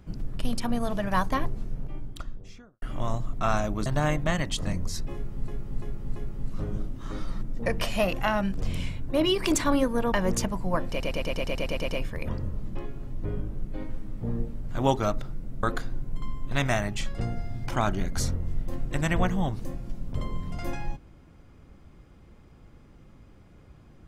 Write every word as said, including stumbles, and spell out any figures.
Can you tell me a little bit about that? Sure. Well, I was... and I managed things. Okay, um, maybe you can tell me a little of a typical work day, day, day, day, day, day, day, day, day for you. I woke up, work, and I manage projects, and then I went home.